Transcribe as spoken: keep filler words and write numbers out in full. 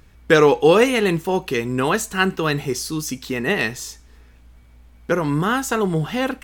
Pero hoy el enfoque no es tanto en Jesús y quién es, pero más a la mujer